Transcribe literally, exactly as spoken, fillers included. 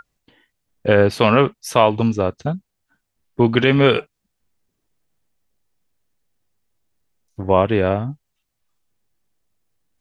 Ee, sonra saldım zaten. Bu Grammy var ya.